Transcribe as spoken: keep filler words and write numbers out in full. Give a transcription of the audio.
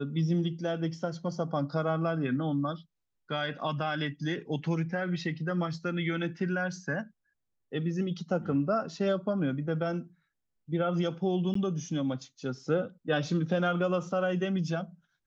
Bizim liglerdeki saçma sapan kararlar yerine onlar gayet adaletli, otoriter bir şekilde maçlarını yönetirlerse e, bizim iki takım da şey yapamıyor. Bir de ben biraz yapı olduğunu da düşünüyorum açıkçası. Yani şimdi Fener Galatasaray demeyeceğim.